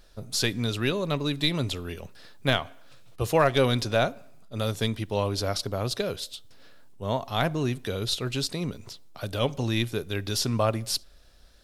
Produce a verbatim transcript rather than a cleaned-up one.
Satan is real, and I believe demons are real. Now, before I go into that, another thing people always ask about is ghosts. Well, I believe ghosts are just demons. I don't believe that they're disembodied spirits.